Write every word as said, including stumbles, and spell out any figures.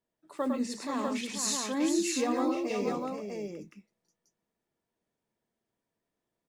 From his pouch a strange yellow egg.